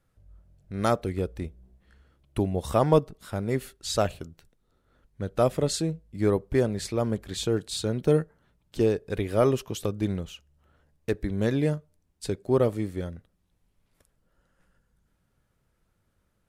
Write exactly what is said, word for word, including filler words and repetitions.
Να το γιατί. Του Μοχάμαντ Χανίφ Σάχεντ. Μετάφραση European Islamic Research Center και Ριγάλος Κωνσταντίνος. Επιμέλεια Τσεκούρα Βίβιαν.